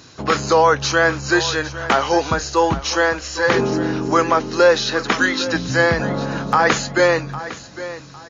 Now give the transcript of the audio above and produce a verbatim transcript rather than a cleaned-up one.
Bizarre transition, I hope my soul transcends where my flesh has reached its end. I spend